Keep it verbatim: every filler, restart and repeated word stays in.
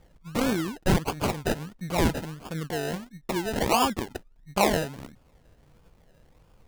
Boo, Anakin Simpson, dancing from the door, do it harder. Boom.